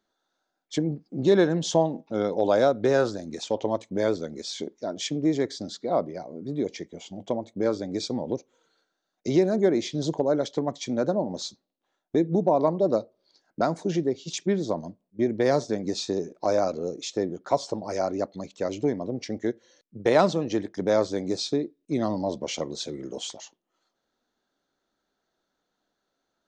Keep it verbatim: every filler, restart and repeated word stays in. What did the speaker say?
Şimdi gelelim son e, olaya, beyaz dengesi, otomatik beyaz dengesi. Yani şimdi diyeceksiniz ki abi ya video çekiyorsun, otomatik beyaz dengesi mi olur? E, yerine göre işinizi kolaylaştırmak için neden olmasın? Ve bu bağlamda da ben Fuji'de hiçbir zaman bir beyaz dengesi ayarı, işte bir custom ayarı yapma ihtiyacı duymadım. Çünkü beyaz öncelikli beyaz dengesi inanılmaz başarılı sevgili dostlar.